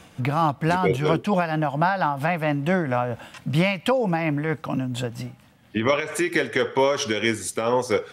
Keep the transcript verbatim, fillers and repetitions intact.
Grand plan du retour à la normale en vingt vingt-deux, là. Bientôt même, Luc, qu'on nous a dit. Il va rester quelques poches de résistance.